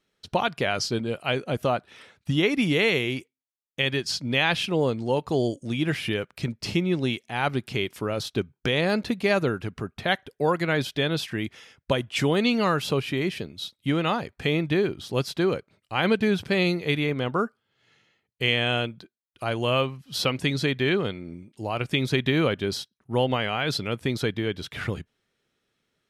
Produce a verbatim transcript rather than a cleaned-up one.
podcast, and I, I thought the A D A and its national and local leadership continually advocate for us to band together to protect organized dentistry by joining our associations. You and I, paying dues. Let's do it. I'm a dues-paying A D A member, and I love some things they do, and a lot of things they do, I just roll my eyes, and other things they do, I just get really